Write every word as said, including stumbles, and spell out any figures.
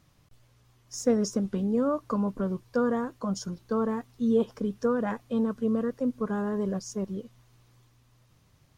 Se desempeñó como productora, consultora y escritora en la primera temporada de la serie.